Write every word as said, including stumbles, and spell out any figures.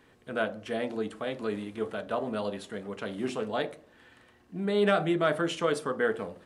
and that jangly twangly that you get with that double melody string, which I usually like, may not be my first choice for a baritone.